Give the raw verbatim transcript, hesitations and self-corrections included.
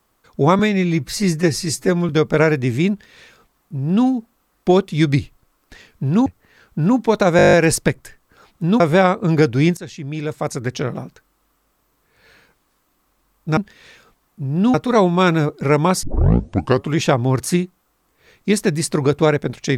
Oamenii lipsiți de sistemul de operare divin nu pot iubi, nu, nu pot avea respect, nu pot avea îngăduință și milă față de celălalt. Nu, natura umană rămasă păcatului și a morții este distrugătoare pentru cei